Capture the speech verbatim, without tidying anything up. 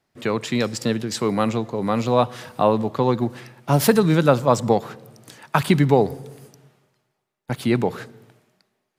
oči, aby ste nevideli svoju manželku alebo manžela alebo kolegu, ale sedel by vedľa vás Boh. Aký by bol? Aký je Boh?